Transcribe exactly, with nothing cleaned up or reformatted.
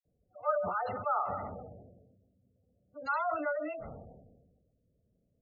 और भाजपा चुनाव लड़ने